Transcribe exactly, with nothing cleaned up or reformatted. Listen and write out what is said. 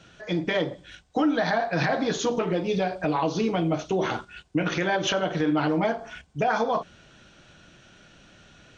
إنتاج كل هذه السوق الجديدة العظيمة المفتوحة من خلال شبكة المعلومات، ده هو